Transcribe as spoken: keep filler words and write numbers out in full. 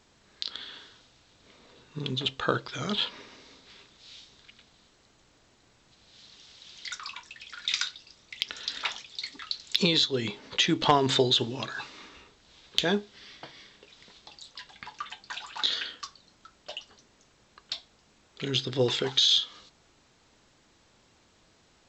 I'll just park that. Easily two palmfuls of water. Okay? There's the Volfix